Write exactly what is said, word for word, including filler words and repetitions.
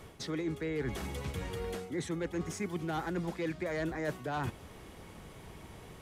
visually impaired. Yesumet antisibod na ano bukelti ayan ayat da.